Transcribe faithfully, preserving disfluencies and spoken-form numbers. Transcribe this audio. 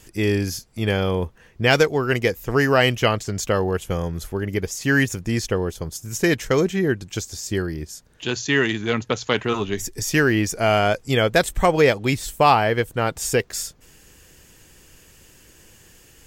is, you know, now that we're going to get three Rian Johnson Star Wars films, we're going to get a series of these Star Wars films. Did they say a trilogy or just a series? Just series. They don't specify trilogy. S- series. Uh, you know, that's probably at least five, if not six.